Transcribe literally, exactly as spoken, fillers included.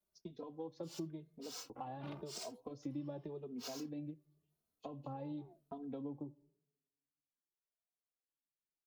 उसकी जॉब वॉब सब छूट गई, मतलब आया नहीं तो ऑफ कोर्स सीधी बात है वो लोग निकाल ही देंगे। अब भाई हम लोगों को